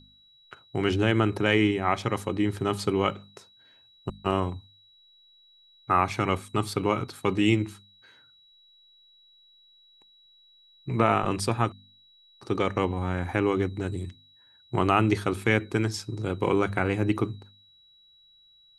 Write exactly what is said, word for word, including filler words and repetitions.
ومش دايما تلاقي عشرة فاضيين في نفس الوقت. اه، عشرة في نفس الوقت فاضيين. لا، أنصحك تجربها، هي حلوة جدا يعني. وأنا عندي خلفية التنس اللي بقولك عليها دي، كنت